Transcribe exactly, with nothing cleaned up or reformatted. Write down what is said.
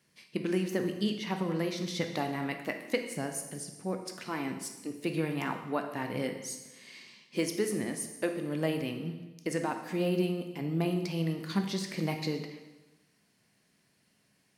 He believes that we each have a relationship dynamic that fits us and supports clients in figuring out what that is. His business, Open Relating, is about creating and maintaining conscious, connected